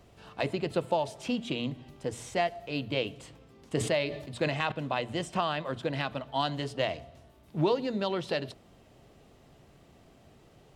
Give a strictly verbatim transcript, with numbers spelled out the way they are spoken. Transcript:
I think it's a false teaching to set a date, to say it's going to happen by this time or it's going to happen on this day. William Miller said it's